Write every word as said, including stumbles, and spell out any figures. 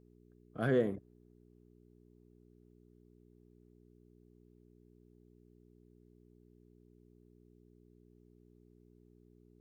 Más bien.